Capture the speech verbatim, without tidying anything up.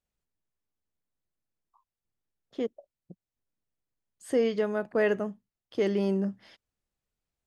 Qué- Sí, yo me acuerdo. Qué lindo.